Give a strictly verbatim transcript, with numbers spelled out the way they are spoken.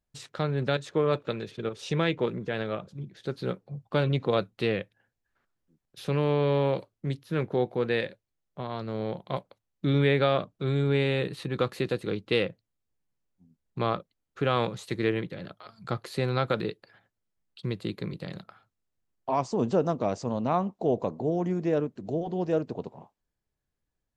完全に男子校だったんですけど、姉妹校みたいなのがふたつの、他のにこあって、そのみっつの高校で、あの、あ、運営が、運営する学生たちがいて、まあ、プランをしてくれるみたいな、学生の中で決めていくみたいな。あ、そう。じゃあなんか、その何校か合流でやるって、合同でやるってことか。